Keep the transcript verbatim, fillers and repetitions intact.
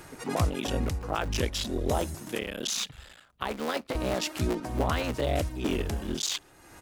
monies into projects like this. I'd like to ask you why that is,